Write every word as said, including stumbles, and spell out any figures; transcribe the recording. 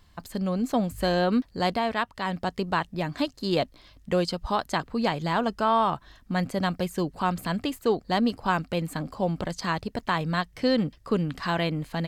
สนับสนุนส่งเสริมและได้รับการปฏิบัติอย่างให้เกียรติโดยเฉพาะจากผู้ใหญ่แล้วแล้วก็มันจะนำไปสู่ความสันติสุขและมีความเป็นสังคมประชาธิปไตยมากขึ้นคุณคาเรนฟาน